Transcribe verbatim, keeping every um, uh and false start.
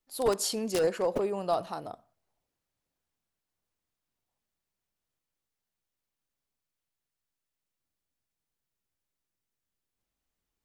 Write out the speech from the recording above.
做清洁的时候会用到它呢？